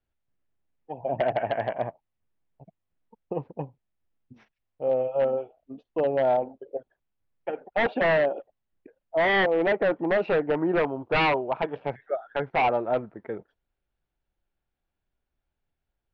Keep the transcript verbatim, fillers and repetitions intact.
آه، مصطفى، كانت مناقشة. اه لا، كانت مناقشة جميلة وممتعة وحاجة خفيفة خفيفة على القلب كده.